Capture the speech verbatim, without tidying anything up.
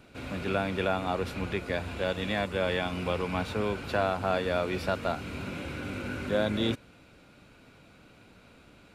menjelang-jelang arus mudik ya. Dan ini ada yang baru masuk, Cahaya Wisata. Dan di